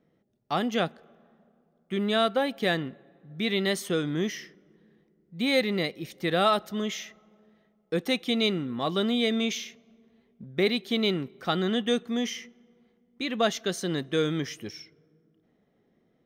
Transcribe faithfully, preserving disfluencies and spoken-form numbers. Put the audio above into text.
Ancak dünyadayken birine sövmüş, diğerine iftira atmış, ötekinin malını yemiş, berikinin kanını dökmüş, bir başkasını dövmüştür.